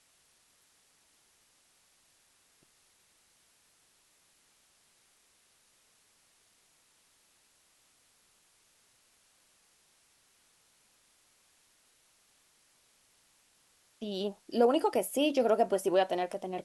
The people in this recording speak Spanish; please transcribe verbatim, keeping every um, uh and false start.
Y lo único que sí, yo creo que pues sí voy a tener que tener